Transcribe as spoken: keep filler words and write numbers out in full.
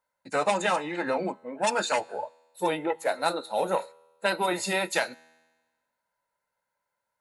得到这样一个人物同框的效果，做一个简单的调整，再做一些简